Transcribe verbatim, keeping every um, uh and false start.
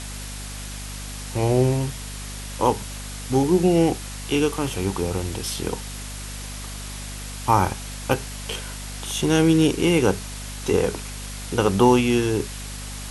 ほーん。あ、僕も映画鑑賞よくやるんですよ。はい。あ、ちなみに映画って、なんかどういう